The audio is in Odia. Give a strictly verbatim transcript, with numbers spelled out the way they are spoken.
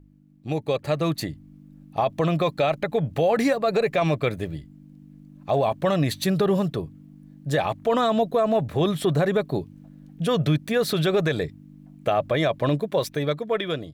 ମୁଁ କଥା ଦଉଚି, ଆପଣଙ୍କ କାର୍‌ଟାକୁ ବଢ଼ିଆ ବାଗରେ କାମ କରିଦେବି, ଆଉ ଆପଣ ନିଶ୍ଚିନ୍ତ ରୁହନ୍ତୁ ଯେ ଆପଣ ଆମକୁ ଆମ ଭୁଲ ସୁଧାରିବାକୁ ଯୋଉ ଦ୍ୱିତୀୟ ସୁଯୋଗ ଦେଲେ, ତା' ପାଇଁ ଆପଣଙ୍କୁ ପସ୍ତେଇବାକୁ ପଡ଼ିବନି।